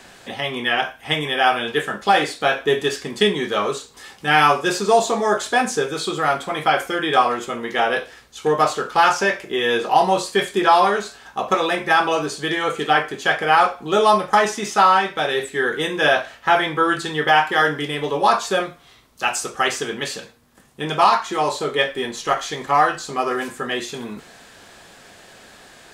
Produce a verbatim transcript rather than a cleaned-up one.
and hanging it, hanging it out in a different place, but they've discontinued those. Now, this is also more expensive. This was around twenty-five, thirty dollars when we got it. Squirrel Buster Classic is almost fifty dollars. I'll put a link down below this video if you'd like to check it out. A little on the pricey side, but if you're into having birds in your backyard and being able to watch them, that's the price of admission. In the box, you also get the instruction card, some other information.